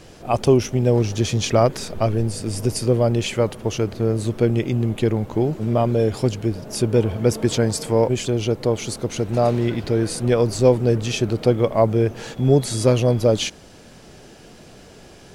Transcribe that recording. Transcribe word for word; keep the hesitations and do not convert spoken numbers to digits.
A to już minęło już dziesięć lat, a więc zdecydowanie świat poszedł w zupełnie innym kierunku. Mamy choćby cyberbezpieczeństwo. Myślę, że to wszystko przed nami i to jest nieodzowne dzisiaj do tego, aby móc zarządzać